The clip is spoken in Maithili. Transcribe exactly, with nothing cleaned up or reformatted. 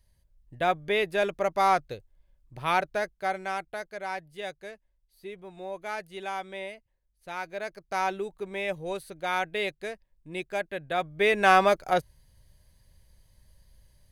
डब्बे जलप्रपात भारतक कर्नाटक राज्यक शिवमोगा जिलामे सागरक तालुकमे होसगाडेक निकट डब्बे नामक स्थानपर स्थित एकटा जलप्रपात अछि।